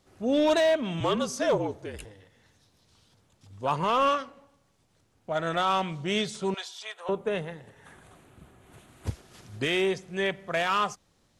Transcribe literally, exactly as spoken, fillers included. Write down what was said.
पूरे मन से होते हैं, वहां परिणाम भी सुनिश्चित होते हैं। देश ने प्रयास